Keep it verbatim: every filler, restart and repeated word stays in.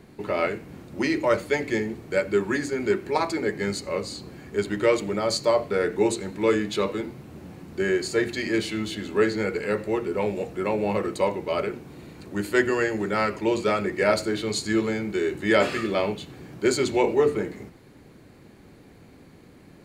Okay, we are thinking that the reason they're plotting against us is because when I stopped the ghost employee chopping, the safety issues she's raising at the airport, they don't want, they don't want her to talk about it. We're figuring we're now close down the gas station, stealing the V I P lounge. This is what we're thinking.